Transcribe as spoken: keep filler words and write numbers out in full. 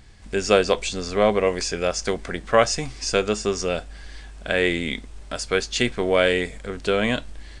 there's those options as well, but obviously they're still pretty pricey. So this is a, a I suppose cheaper way of doing it.